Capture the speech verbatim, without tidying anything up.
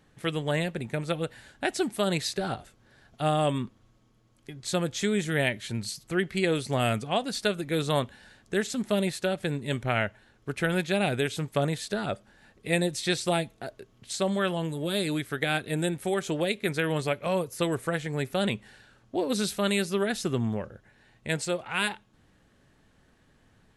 for the lamp, and he comes up with that's some funny stuff. Um, some of Chewie's reactions, three P O's lines, all the stuff that goes on. There's some funny stuff in Empire. Return of the Jedi, there's some funny stuff. And it's just like uh, somewhere along the way we forgot. And then Force Awakens, everyone's like, oh, it's so refreshingly funny. What was as funny as the rest of them were? And so I...